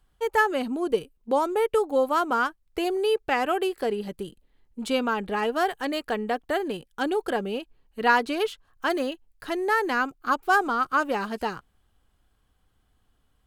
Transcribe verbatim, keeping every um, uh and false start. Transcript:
અભિનેતા મેહમૂદે 'બોમ્બે ટુ ગોવા'માં તેમની પેરોડી કરી હતી, જેમાં ડ્રાઈવર અને કંડક્ટરને અનુક્રમે રાજેશ અને ખન્ના નામ આપવામાં આવ્યા હતા.